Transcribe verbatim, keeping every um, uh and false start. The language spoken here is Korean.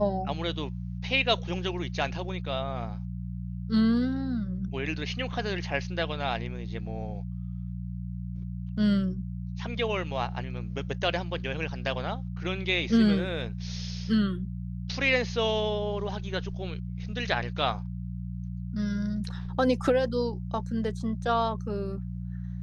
어. 아무래도 페이가 고정적으로 있지 않다 보니까 음. 뭐 예를 들어 신용카드를 잘 쓴다거나 아니면 이제 뭐 음. 삼 개월 뭐 아니면 몇, 몇 달에 한 번 여행을 간다거나 그런 게 있으면은 음. 음. 프리랜서로 하기가 조금 힘들지 않을까? 음. 아니 그래도 아 근데 진짜 그